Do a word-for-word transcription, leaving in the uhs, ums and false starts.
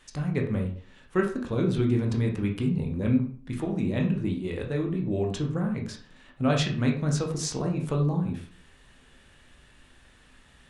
staggered me, for if the clothes were given to me at the beginning, then before the end of the year they would be worn to rags, and I should make myself a slave for life.